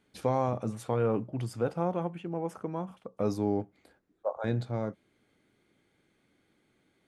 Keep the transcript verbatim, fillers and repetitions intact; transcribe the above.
Ich war, also es war ja gutes Wetter, da habe ich immer was gemacht. Also war ein Tag,